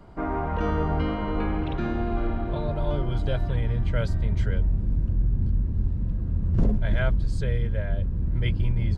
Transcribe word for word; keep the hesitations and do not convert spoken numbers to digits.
All in all, it was definitely an interesting trip. I have to say that making these